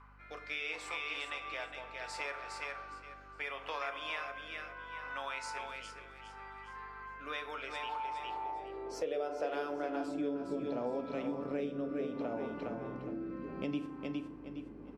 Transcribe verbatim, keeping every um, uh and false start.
porque eso tiene que acontecer, pero todavía no es el fin. Luego les dijo: se levantará una nación contra otra y un reino contra otra. En dif, en dif, en dif,